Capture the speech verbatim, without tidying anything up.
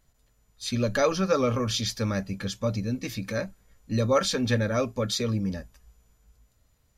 Si la causa de l'error sistemàtic es pot identificar, llavors en general pot ser eliminat.